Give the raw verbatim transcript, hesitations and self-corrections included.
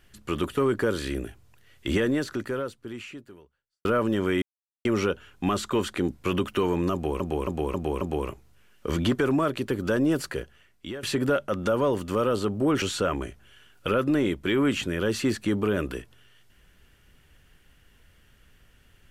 продуктовой корзины. Я несколько раз пересчитывал, сравнивая с таким же московским продуктовым набором. Набор, набор, набором. В гипермаркетах Донецка я всегда отдавал в два раза больше самые родные, привычные российские бренды.